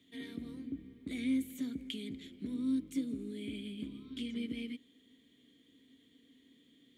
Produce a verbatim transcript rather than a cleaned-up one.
I won't less talking, more do it. Give me, baby.